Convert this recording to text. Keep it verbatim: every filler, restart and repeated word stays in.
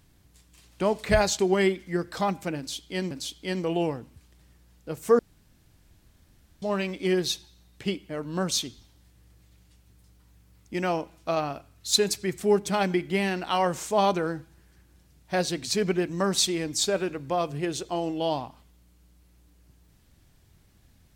Don't cast away your confidence in, in the Lord. The first morning is peace, or mercy. You know, uh, since before time began, our Father has exhibited mercy and set it above His own law.